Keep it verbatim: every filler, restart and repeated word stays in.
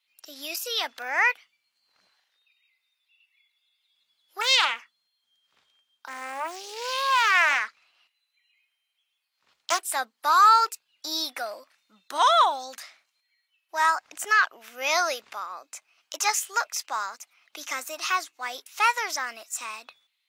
Do you see a bird? Where? Oh, yeah! It's a bald eagle. Bald? Well, it's not really bald. It just looks bald because it has white feathers on its head.